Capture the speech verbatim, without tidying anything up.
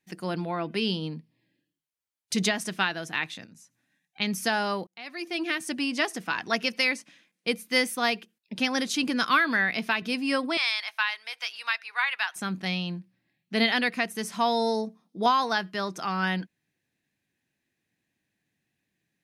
ethical and moral being to justify those actions. And so everything has to be justified. Like if there's, it's this like, I can't let a chink in the armor. If I give you a win, if I admit that you might be right about something, then it undercuts this whole wall I've built on